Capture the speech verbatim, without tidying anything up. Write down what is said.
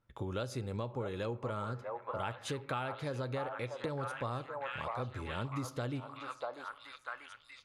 स्कुला सिनेमा पळयल्या उपरांत रातचे काळख्या जाग्यार एकटें वचपाक म्हाका भिरांत दिसताली.